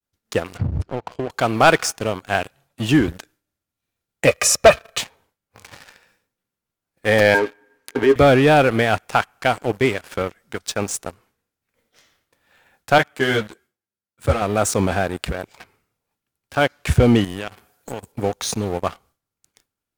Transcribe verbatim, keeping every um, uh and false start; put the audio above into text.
Och Håkan Markström är ljudexpert. Eh, vi börjar med att tacka och be för gudstjänsten. Tack Gud för alla som är här ikväll. Tack för Mia och Vox Nova.